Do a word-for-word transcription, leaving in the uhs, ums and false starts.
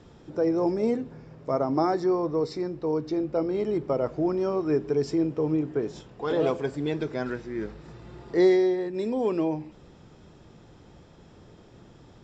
treinta y dos mil, para mayo doscientos ochenta mil y para junio de trescientos mil pesos. ¿Cuál es el ofrecimiento que han recibido? Eh, ninguno.